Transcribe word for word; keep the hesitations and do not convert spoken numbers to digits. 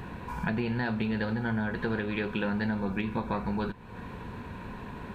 அது என்ன அப்படிங்கிறத வந்து நான் அடுத்த வர வீடியோக்குள்ளே வந்து நம்ம ப்ரீஃபாக பார்க்கும்போது